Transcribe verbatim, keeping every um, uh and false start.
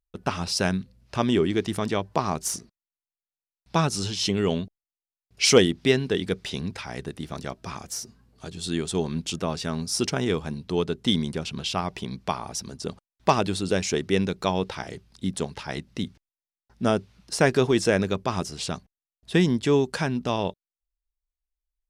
大山，他们有一个地方叫坝子，坝子是形容水边的一个平台的地方叫坝子啊，就是有时候我们知道像四川也有很多的地名叫什么沙坪坝什么这种，坝就是在水边的高台一种台地，那赛鸽会在那个坝子上，所以你就看到